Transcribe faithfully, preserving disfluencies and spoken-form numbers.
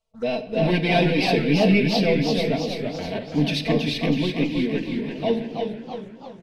that, that, where the I V signals, we had here cellulose, we're just completely here. I'll, I'll, I'll,